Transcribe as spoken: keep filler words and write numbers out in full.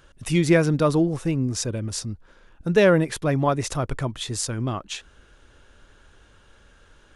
"Enthusiasm does all things," said Emerson, and therein explained why this type accomplishes so much.